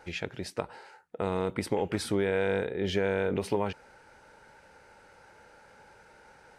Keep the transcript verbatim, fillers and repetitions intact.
Ježiša Krista. Písmo opisuje, že doslova